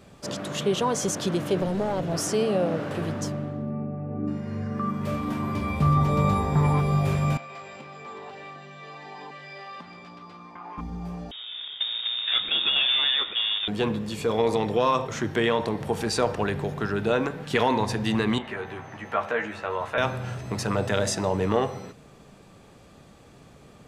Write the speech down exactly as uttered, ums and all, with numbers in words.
Ce qui touche les gens et c'est ce qui les fait vraiment avancer euh, plus vite. Viennent de différents endroits. Je suis payé en tant que professeur pour les cours que je donne, qui rentrent dans cette dynamique de, du partage du savoir-faire. Donc ça m'intéresse énormément.